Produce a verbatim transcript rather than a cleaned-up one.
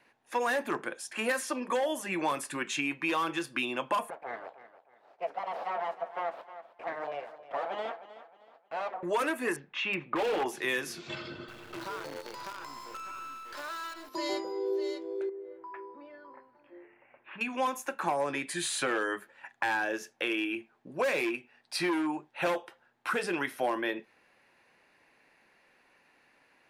philanthropist. He has some goals he wants to achieve beyond just being a buffer. He's gonna serve as the first Terminator. One of his chief goals is he wants the colony to serve as a way to help prison reform in